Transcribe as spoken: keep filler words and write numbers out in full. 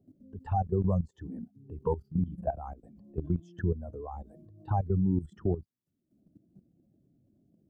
The tiger runs to him. They both leave that island. They reach to another island. Tiger moves towards